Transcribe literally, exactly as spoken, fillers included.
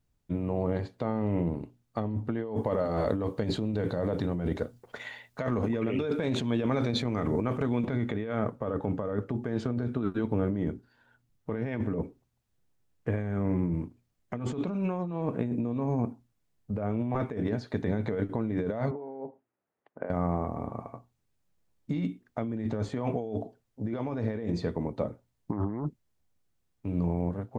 no es tan amplio para los pensum de acá en Latinoamérica. Carlos, y Ok. hablando de pensum, me llama la atención algo. Una pregunta que quería para comparar tu pensum de estudio con el mío. Por ejemplo, em, a nosotros no, no, eh, no nos dan materias que tengan que ver con liderazgo, ah, y administración o digamos de gerencia como tal. Ujú. No recuerdo